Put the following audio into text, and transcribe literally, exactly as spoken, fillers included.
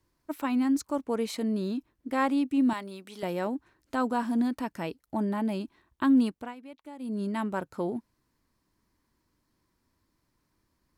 finance कर्प'रेसननि गारि बीमानि बिलाइयाव दावगाहोनो थाखाय अन्नानै आंनि प्राइभेट गारिनि नाम्बारखौ